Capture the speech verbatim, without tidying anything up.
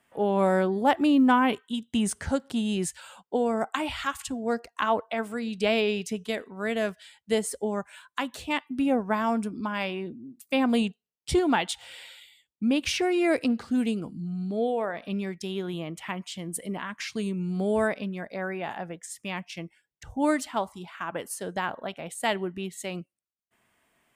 or let me not eat these cookies, or I have to work out every day to get rid of this, or I can't be around my family too much. Make sure you're including more in your daily intentions and actually more in your area of expansion towards healthy habits. So that, like I said, would be saying,